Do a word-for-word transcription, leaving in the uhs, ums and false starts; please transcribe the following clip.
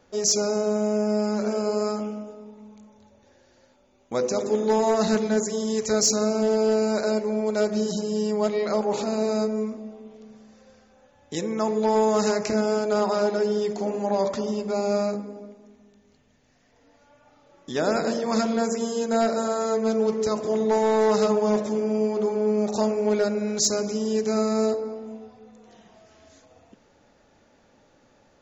نساء واتقوا الله الذي تساءلون به والأرحام إن الله كان عليكم رقيبا يا أيها الذين آمنوا اتقوا الله وقولوا قولا سديدا